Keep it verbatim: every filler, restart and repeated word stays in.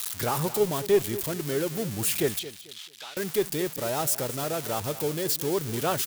ગ્રાહકો માટે રિફંડ મેળવવું મુશ્કેલ છે, કારણ કે તે પ્રયાસ કરનારા ગ્રાહકોને સ્ટોર નિરાશ